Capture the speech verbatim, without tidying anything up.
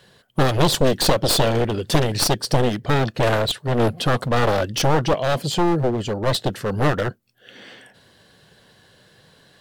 On this week's episode of the ten eighty-six ten eighty podcast, we're going to talk about a Georgia officer who was arrested for murder.